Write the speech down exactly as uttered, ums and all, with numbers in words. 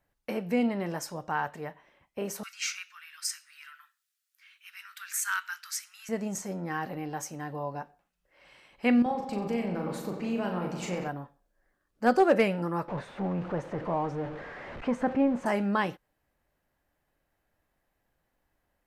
E venne nella sua patria, e i suoi discepoli lo seguirono. E venuto il sabato si mise ad insegnare nella sinagoga. E molti udendolo stupivano e dicevano: da dove vengono a costui queste cose? Che sapienza è mai